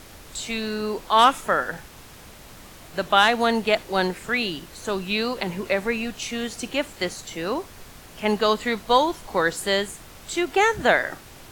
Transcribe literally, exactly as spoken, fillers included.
to offer the buy one get one free, so you and whoever you choose to gift this to can go through both courses together.